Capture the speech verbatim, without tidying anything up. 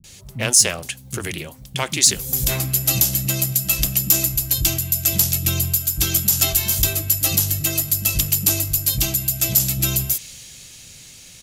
and sound for video. Talk to you soon.